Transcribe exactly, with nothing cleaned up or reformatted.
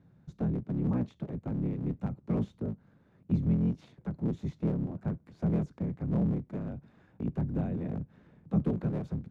стали понимать, что это не, не так просто изменить такую систему, как советская экономика и так далее. Потом, когда я в Санкт-Петербурге